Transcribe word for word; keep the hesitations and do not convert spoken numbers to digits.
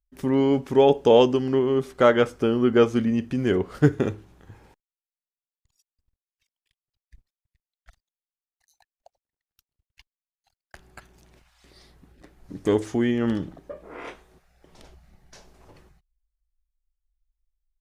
pro, pro autódromo ficar gastando gasolina e pneu. Então eu fui. hum,